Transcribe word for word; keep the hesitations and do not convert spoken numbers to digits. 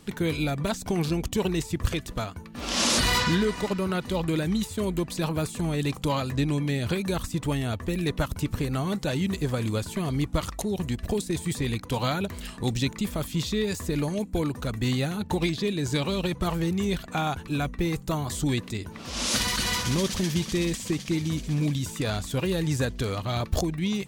que la basse conjoncture ne s'y prête pas. Le coordonnateur de la mission d'observation électorale dénommée Regard Citoyen appelle les parties prenantes à une évaluation à mi-parcours du processus électoral. Objectif affiché selon Paul Kabeya, corriger les erreurs et parvenir à la paix tant souhaitée. Notre invité, c'est Kelly Moulissia. Ce réalisateur a produit